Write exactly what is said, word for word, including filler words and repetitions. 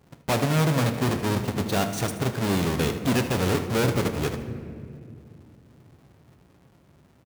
പതിനാറ് മണിക്കൂർ പ്രവർത്തിപ്പിച്ച ശസ്ത്രക്രിയയിലൂടെ ഇരട്ടകളെ വേർപെടുത്തിയത്.